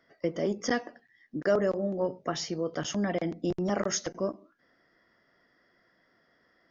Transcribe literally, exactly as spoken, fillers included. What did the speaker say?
Eta hitzak gaur egungo pasibotasunaren inarrosteko